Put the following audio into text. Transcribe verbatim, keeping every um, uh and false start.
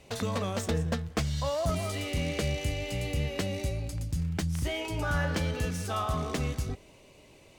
So I said, oh sing, sing my little song with me.